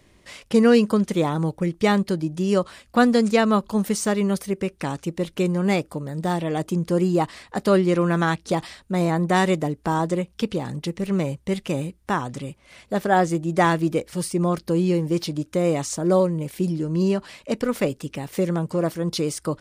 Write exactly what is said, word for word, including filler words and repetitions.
che noi incontriamo quel pianto di Dio quando andiamo a confessare i nostri peccati, perché non è come andare alla tintoria a togliere una macchia, ma è andare dal Padre che piange per me, perché è Padre. La frase di Davide, fossi morto io invece di te, Assalonne, figlio mio, è profetica, afferma ancora Francesco,